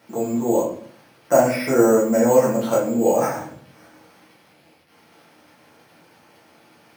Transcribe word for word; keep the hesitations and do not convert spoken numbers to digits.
工作，但是没有什么成果。